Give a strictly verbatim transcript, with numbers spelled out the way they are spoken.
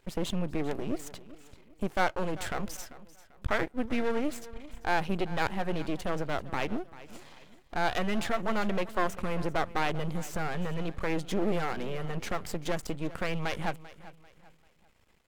conversation would be released. He thought only Trump's part would be released. Uh, he did not have any details about Biden. Uh, and then Trump went on to make false claims about Biden and his son, and then he praised Giuliani, and then Trump suggested Ukraine might have